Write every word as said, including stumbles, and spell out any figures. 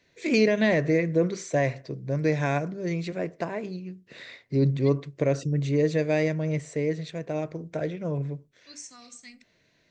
Vira, né? de- Dando certo, dando errado, a gente vai estar aí. E o de outro próximo dia já vai amanhecer, a gente vai estar lá pra lutar de novo. O sol sempre.